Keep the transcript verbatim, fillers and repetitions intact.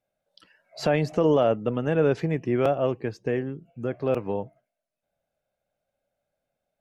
S'ha instal·lat de manera definitiva al castell de Clervaux.